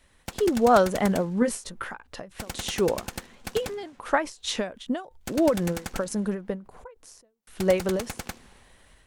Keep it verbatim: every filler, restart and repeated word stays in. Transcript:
He was an aristocrat, I felt sure. Even in Christchurch, no ordinary person could have been quite so flavourless.